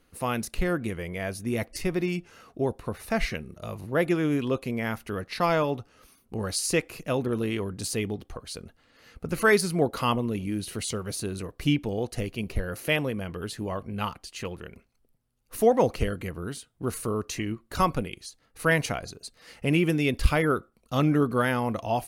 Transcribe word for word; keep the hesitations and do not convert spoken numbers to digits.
defines caregiving as the activity or profession of regularly looking after a child or a sick, elderly, or disabled person. But the phrase is more commonly used for services or people taking care of family members who are not children. Formal caregivers refer to companies, franchises, and even the entire underground off